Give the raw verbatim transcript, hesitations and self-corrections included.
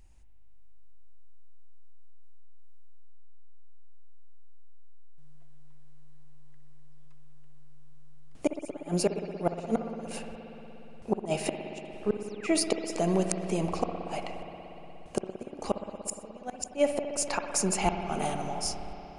These lambs are Russian olive. When they finished, researchers dosed them with lithium chloride. The lithium chloride simulates the effects toxins have on animals.